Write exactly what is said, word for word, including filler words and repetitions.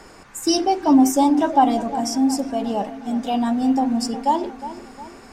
Sirve como centro para educación superior, entrenamiento musical.